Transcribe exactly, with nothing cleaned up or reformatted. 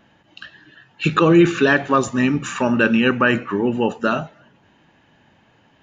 Hickory Flat was named from the nearby grove of the